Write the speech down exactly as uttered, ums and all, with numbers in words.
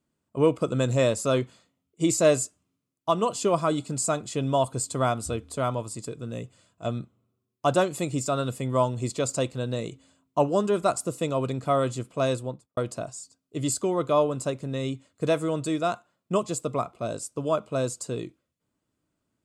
I will put them in here. So he says, I'm not sure how you can sanction Marcus Thuram. So Thuram obviously took the knee. Um, I don't think he's done anything wrong. He's just taken a knee. I wonder if that's the thing I would encourage if players want to protest. If you score a goal and take a knee, could everyone do that? Not just the black players, the white players too.